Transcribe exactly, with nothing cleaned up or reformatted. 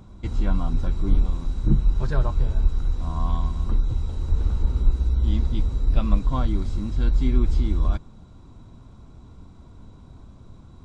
一只嘛唔知几号。我只有落去啦。哦。伊伊专门看有行车记录器无？